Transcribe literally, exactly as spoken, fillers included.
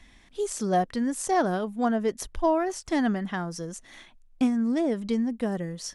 He slept in the cellar of one of its poorest tenement houses and lived in the gutters.